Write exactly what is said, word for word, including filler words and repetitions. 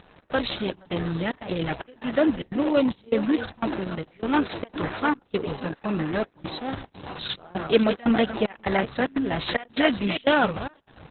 Projet N I A est la présidente de l'O N G Lutte contre les violences faites aux femmes et aux enfants de leur consoeur. Et Mme Rekia Alassane, la chargée du genre